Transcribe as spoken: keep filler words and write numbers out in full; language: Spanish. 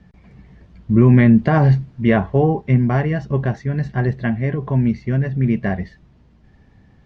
Blumenthal viajó en varias ocasiones al extranjero con misiones militares.